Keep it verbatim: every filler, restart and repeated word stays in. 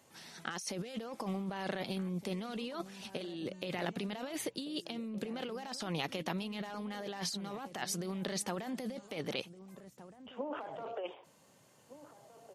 a Severo con un bar en Tenorio. Él era la primera vez. Y en primer lugar a Sonia, que también era una de las novatas de un restaurante de Pedre. Uf, a tope.